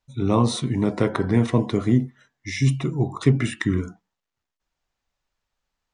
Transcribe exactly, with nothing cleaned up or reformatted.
lance une attaque d'infanterie juste au crépuscule.